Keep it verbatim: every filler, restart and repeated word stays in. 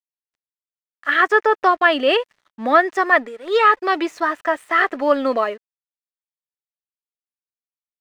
आज त तपाईँले मञ्चमा धेरै आत्मविश्वासका साथ बोल्नुभयो।